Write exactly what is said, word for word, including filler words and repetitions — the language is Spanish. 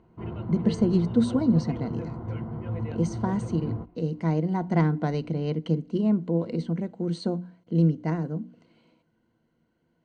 de perseguir tus sueños en realidad. Es fácil eh, caer en la trampa de creer que el tiempo es un recurso limitado